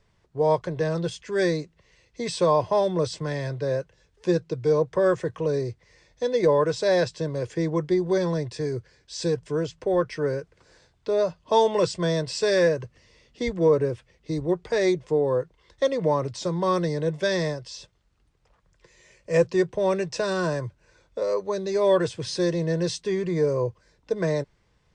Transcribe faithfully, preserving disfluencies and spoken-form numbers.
Walking down the street, he saw a homeless man that fit the bill perfectly, and the artist asked him if he would be willing to sit for his portrait. The homeless man said he would if he were paid for it, and he wanted some money in advance. At the appointed time, uh, when the artist was sitting in his studio, the man